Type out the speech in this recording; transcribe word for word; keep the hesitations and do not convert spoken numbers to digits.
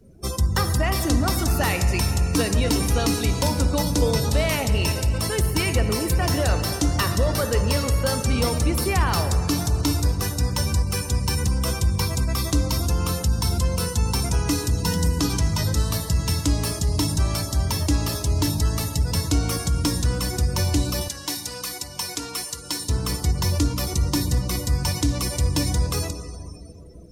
Acesse o nosso site danilo sampli ponto com ponto br. Nos siga no Instagram, arroba Danilo Sampli Oficial.